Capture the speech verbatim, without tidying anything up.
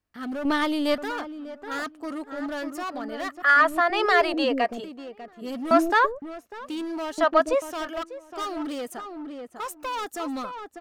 हाम्रो मालीले त आँपको रुख उम्रन्छ भनेर आशा नै मारिदिएका थिए। हेर्नुहोस् त, तीन वर्षपछि सर्लक्क उम्रिएछ। कस्तो अचम्म!